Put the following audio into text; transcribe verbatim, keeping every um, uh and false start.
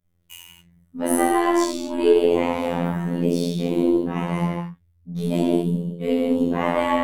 Masallaci ne na yawan halishi ibada, gidan don ibada.